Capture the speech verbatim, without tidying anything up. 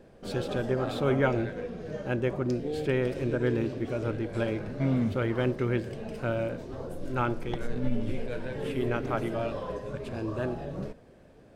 Sister, they were so young and they couldn't stay in the village because of the plague. Mm. So he went to his uh, Nanke, mm. Sheena Thariwal, and then